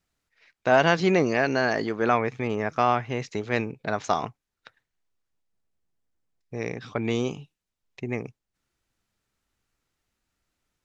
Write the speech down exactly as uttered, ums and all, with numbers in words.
แต่ว่าถ้าที่หนึ่งก็นั่นแหละอยู่ Belong with Me แล้วก็ Hey Stephen อันดับสองเออคนนี้ที่หนึ่ง